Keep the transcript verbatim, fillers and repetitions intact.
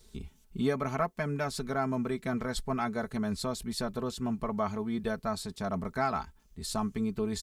Ia berharap Pemda segera memberikan respon agar Kemensos bisa terus memperbaharui data secara berkala. Di samping itu,